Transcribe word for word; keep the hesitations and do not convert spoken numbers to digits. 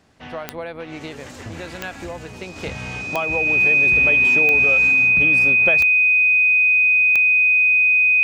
Tries whatever you give him. He doesn't have to overthink it. My role with him is to make sure that he's the best